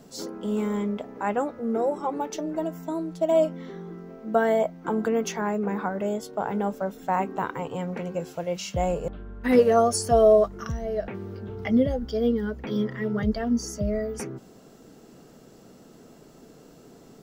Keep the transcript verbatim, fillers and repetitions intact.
and I don't know how much I'm gonna film today, but I'm gonna try my hardest. But I know for a fact that I am gonna get footage today. Alright y'all, so I ended up getting up and I went downstairs.